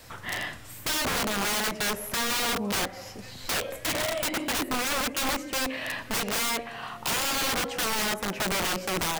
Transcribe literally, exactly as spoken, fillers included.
so many managers, so much shit in this music industry, but yet all the trials and tribulations are